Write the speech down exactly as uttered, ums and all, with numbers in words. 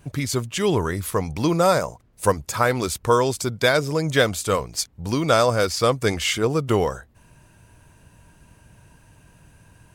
piece of jewelry from Blue Nile. From timeless pearls to dazzling gemstones, Blue Nile has something she'll adore.